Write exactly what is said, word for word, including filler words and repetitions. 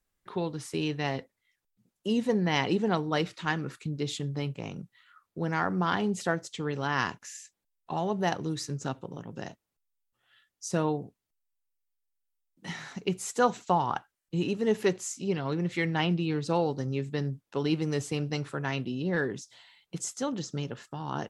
cool to see that even that, even a lifetime of conditioned thinking, when our mind starts to relax, all of that loosens up a little bit. So it's still thought, even if it's, you know, even if you're ninety years old and you've been believing the same thing for ninety years, it's still just made of thought.